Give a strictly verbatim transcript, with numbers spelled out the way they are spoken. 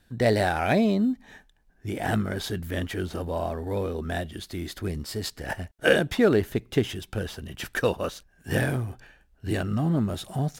De la Reine, the amorous adventures of our Royal Majesty's twin sister. A purely fictitious personage, of course, though the anonymous author